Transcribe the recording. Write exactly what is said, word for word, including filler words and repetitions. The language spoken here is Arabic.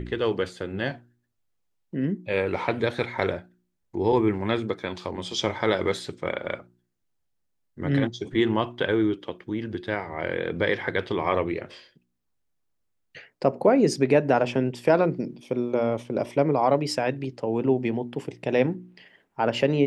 كده وبستناه امم آه لحد آخر حلقة. وهو بالمناسبة كان خمستاشر حلقة بس، فما امم كانش فيه المط قوي والتطويل بتاع آه، باقي الحاجات العربي يعني. طب كويس بجد، علشان فعلا في ال... في الافلام العربي ساعات بيطولوا وبيمطوا في الكلام علشان